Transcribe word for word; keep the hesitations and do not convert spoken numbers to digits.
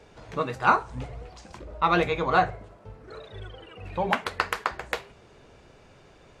¿Dónde está? Ah, vale, que hay que volar. Toma.